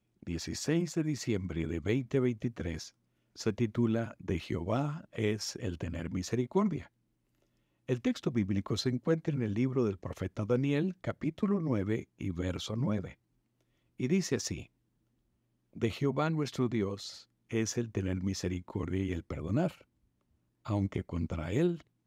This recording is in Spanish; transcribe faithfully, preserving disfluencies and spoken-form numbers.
dieciséis de diciembre de veinte veintitrés, se titula «De Jehová es el tener misericordia». El texto bíblico se encuentra en el libro del profeta Daniel, capítulo nueve y verso nueve. Y dice así: «De Jehová nuestro Dios es el tener misericordia y el perdonar, aunque contra Él